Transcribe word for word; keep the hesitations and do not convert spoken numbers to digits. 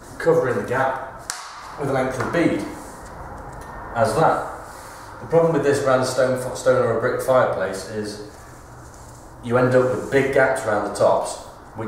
covering the gap with a length of bead, as that. The problem with this around a stone, stone or a brick fireplace is you end up with big gaps around the tops, which